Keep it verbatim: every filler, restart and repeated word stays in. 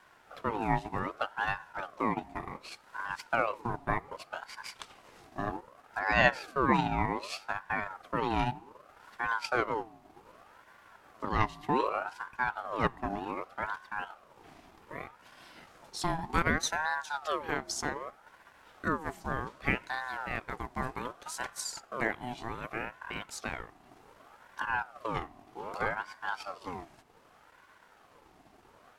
twenty years ago, but not for thirty years. I started from breakfast buses. Um, the last four years, I've had twenty-eight, twenty-seven. The last two years, I've had the upcoming year, twenty-three. Right. So that also means you do have some overflow parking in that other building, because that's not usually ever maxed out. Uh, yeah, there's massive.